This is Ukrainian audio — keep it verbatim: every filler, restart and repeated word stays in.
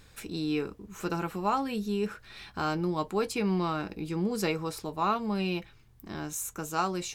і фотографували їх. Ну, а потім йому, за його словами, сказали, що